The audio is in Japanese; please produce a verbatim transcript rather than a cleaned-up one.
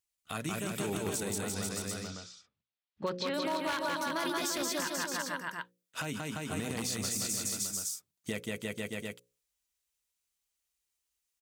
ありがとうございます。ご注文はお決まりでしょうか。はい、はい、お願いします。やきやきやきやきやき。